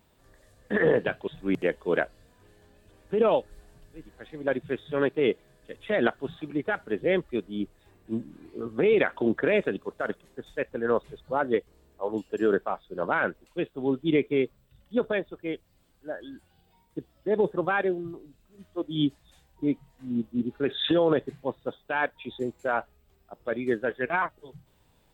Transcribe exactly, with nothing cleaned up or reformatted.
da costruire ancora. Però, vedi, facevi la riflessione te, cioè, c'è la possibilità, per esempio, di vera, concreta, di portare tutte e sette le nostre squadre a un ulteriore passo in avanti. Questo vuol dire che io penso che, la, che devo trovare un, un punto di, di, di riflessione che possa starci senza apparire esagerato,